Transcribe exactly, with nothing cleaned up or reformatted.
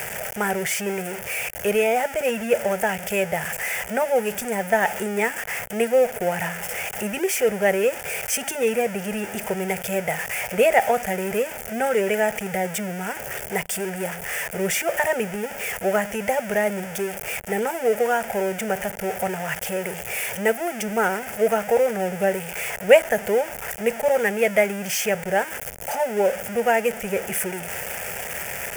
ma rũcinĩ, ĩrĩa yambĩrĩirie o thaa kenda, no gũgĩkinya thaa inya nĩ gũkwara. Ithimi cia ũrugarĩ cikinyĩire digrii ikũmi na kenda. Rĩera o ta rĩrĩ no rĩo rĩgatinda Juma na Kiumia. Rũciũ Aramithi gũgatinda mbura nyingĩ, na noguo gũgakorwo Jumatatũ ona Wakerĩ. Naguo Jumaa gũgakorwo na ũrugarĩ. Wetatũ nĩ kũronania dalili cia mbura, koguo ndũgagĩtige iburi.